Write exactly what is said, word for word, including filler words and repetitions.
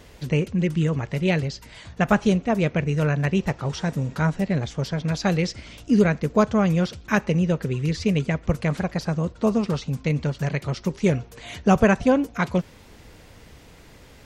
De, de biomateriales. La paciente había perdido la nariz a causa de un cáncer en las fosas nasales y durante cuatro años ha tenido que vivir sin ella porque han fracasado todos los intentos de reconstrucción. La operación ha